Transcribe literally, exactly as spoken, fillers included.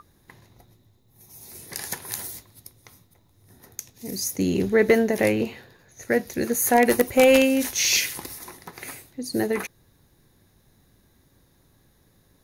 There's the ribbon that I thread through the side of the page. Here's another.